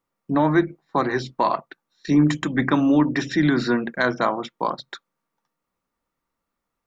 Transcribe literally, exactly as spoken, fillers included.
Novick, for his part, seemed to become more disillusioned as hours passed.